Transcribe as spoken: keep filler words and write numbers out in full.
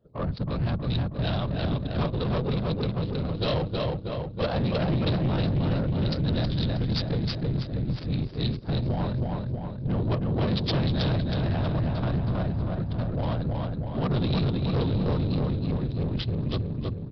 Or it's about happy, happy, happy, happy, happy, go, go, go, but I need to find my connection to the space, space, space, space, I want, want, want, know what, what is China, and I have, I have, I have, I want, want, what are the, what are the, what are the, what are the, what are the, what are the,